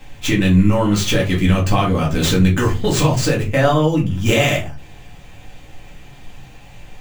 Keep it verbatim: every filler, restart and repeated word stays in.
Get an enormous check if you don't talk about this. And the girls all said, hell yeah.